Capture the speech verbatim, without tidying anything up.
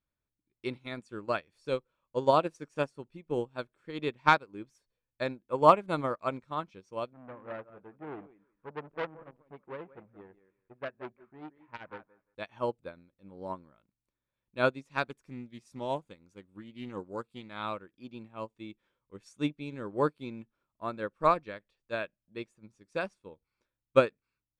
enhance your life. So a lot of successful people have created habit loops, and a lot of them are unconscious. A lot of them don't realize what they're doing. But the important thing to take away from here is that they create habits that help them in the long run. Now, these habits can be small things like reading or working out or eating healthy or sleeping or working on their project that makes them successful. But